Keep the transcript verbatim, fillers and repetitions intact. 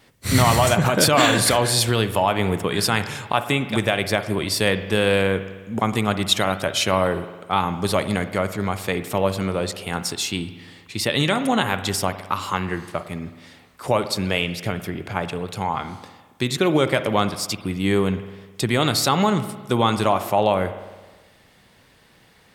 No, I like that. Sorry, I was, I was just really vibing with what you're saying. I think with that, exactly what you said, the one thing I did straight up that show um, was like, you know, go through my feed, follow some of those counts that she she said. And you don't want to have just like a hundred fucking quotes and memes coming through your page all the time. But you just got to work out the ones that stick with you. And to be honest, some of the ones that I follow,